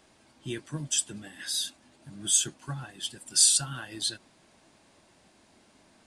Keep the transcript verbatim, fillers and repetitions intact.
He approached the mass, and was surprised at the size and